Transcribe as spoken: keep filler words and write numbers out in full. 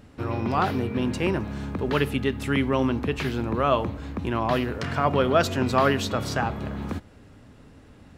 their own lot and they'd maintain them. But what if you did three Roman pictures in a row? You know, all your cowboy westerns, all your stuff sat there.